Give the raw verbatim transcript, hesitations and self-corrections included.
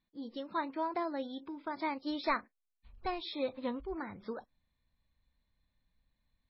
已经换装到了一部分战机上，但是仍不满足。